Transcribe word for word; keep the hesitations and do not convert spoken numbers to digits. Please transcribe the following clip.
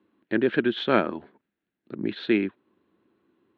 And if it is so, let me see,